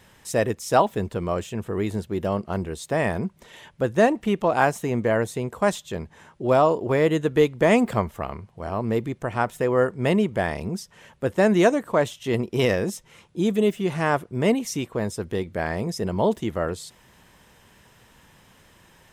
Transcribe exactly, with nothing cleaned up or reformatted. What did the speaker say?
set itself into motion for reasons we don't understand. But then people ask the embarrassing question, well, where did the Big Bang come from? Well, maybe perhaps there were many bangs. But then the other question is, even if you have many sequences of Big Bangs in a multiverse,